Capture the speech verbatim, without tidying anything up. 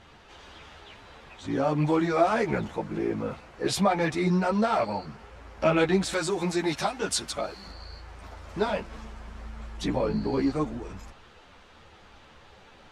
Sie haben wohl ihre eigenen Probleme. Es mangelt ihnen an Nahrung. Allerdings versuchen sie nicht Handel zu treiben. Nein, sie wollen nur ihre Ruhe.